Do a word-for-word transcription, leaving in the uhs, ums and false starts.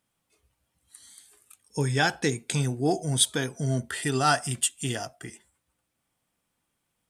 Oyate quem o uns per un pila ich iapé.